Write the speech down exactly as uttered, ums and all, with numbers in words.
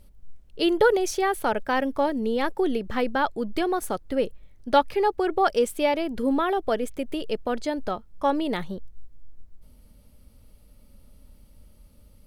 Indonesia ସରକାରଙ୍କ ନିଆଁକୁ ଲିଭାଇବା ଉଦ୍ୟମ ସତ୍ତ୍ୱେ ଦକ୍ଷିଣ-ପୂର୍ବ ଏସିଆରେ ଧୂମାଳ ପରିସ୍ଥିତି ଏପର୍ଯ୍ୟନ୍ତ କମିନାହିଁ ।